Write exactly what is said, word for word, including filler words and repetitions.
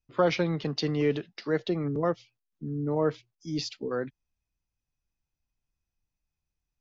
depression continued drifting north-northeastward.